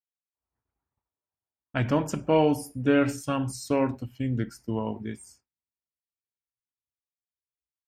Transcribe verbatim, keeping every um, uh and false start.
I don't suppose there's some sort of index to all this?